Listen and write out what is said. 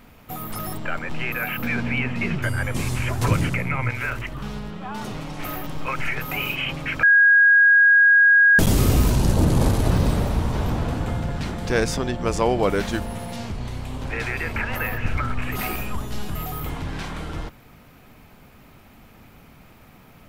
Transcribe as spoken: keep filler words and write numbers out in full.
Damit jeder spürt, wie es ist, wenn einem die Zukunft genommen wird. Und für dich... Der ist doch nicht mehr sauber, der Typ. Wer will denn keine Smart City?